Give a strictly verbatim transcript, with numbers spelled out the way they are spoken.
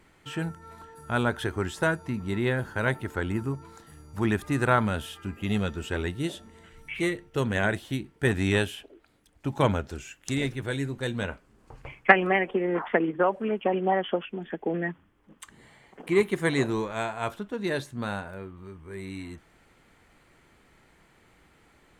αλλά ξεχωριστά την κυρία Χαρά Κεφαλίδου, βουλευτή δράμας του Κινήματος Αλλαγής και τομεάρχη παιδείας του κόμματος. Κυρία Κεφαλίδου, καλημέρα. Καλημέρα κύριε Ψαλιδόπουλε, καλημέρα σε όσους μας ακούνε. Κυρία Κεφαλίδου, α, αυτό το διάστημα η